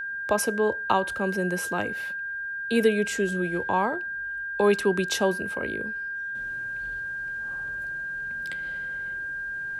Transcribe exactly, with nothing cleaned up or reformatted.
possible outcomes in this life. Either you choose who you are, or it will be chosen for you.